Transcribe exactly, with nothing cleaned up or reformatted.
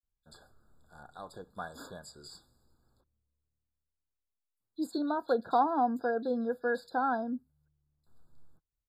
Uh, I'll take my chances. You seem awfully calm for it being your first time.